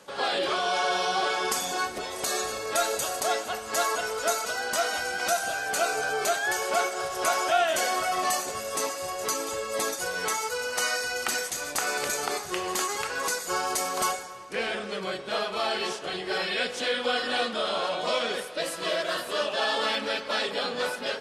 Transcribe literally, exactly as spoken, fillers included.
Верный мой товарищ, конь горячий варляной, с песни разудалой мы пойдем на смерть.